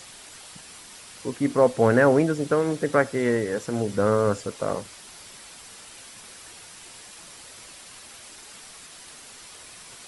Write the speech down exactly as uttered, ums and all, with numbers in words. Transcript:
o que propõe, né? O Windows, então não tem pra que essa mudança e tal.